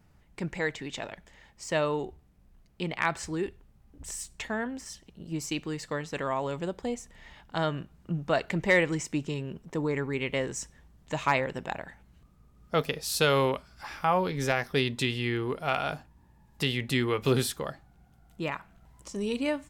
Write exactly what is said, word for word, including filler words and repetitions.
compared to each other. So in absolute terms, you see blue scores that are all over the place. Um, but comparatively speaking, the way to read it is the higher the better. Okay, so how exactly do you uh, do you do a blue score? Yeah. So the idea of